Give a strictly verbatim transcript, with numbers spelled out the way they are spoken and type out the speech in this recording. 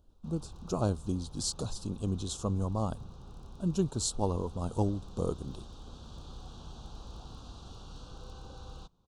But drive these disgusting images from your mind, and drink a swallow of my old Burgundy.